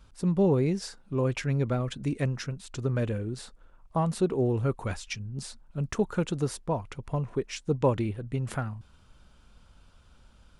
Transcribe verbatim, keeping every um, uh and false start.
Some boys, loitering about at the entrance to the meadows, answered all her questions, and took her to the spot upon which the body had been found.